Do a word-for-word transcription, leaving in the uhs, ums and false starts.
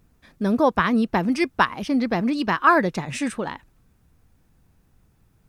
能够把你百分之百甚至百分之一百二的展示出来。